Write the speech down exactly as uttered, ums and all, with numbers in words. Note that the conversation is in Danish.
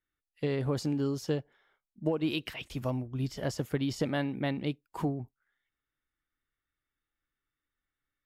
øh, hos en ledelse, hvor det ikke rigtig var muligt. Altså fordi simpelthen man ikke kunne